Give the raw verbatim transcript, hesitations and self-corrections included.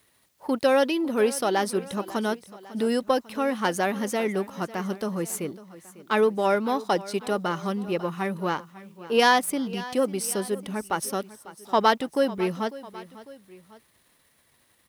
সোতৰ দিন ধৰি চলা যুদ্ধখনত দুয়োপক্ষৰ হাজাৰ হাজাৰ লোক হতাহত হৈছিল আৰু বৰ্মসজ্জিত বাহন ব্যৱহাৰ হোৱা এয়া আছিল দ্বিতীয় বিশ্বযুদ্ধৰ পাছত সবাতোকৈ বৃহৎ